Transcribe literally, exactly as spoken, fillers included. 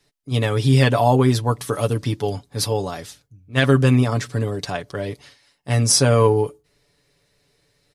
you know, he had always worked for other people his whole life, never been the entrepreneur type, right? And so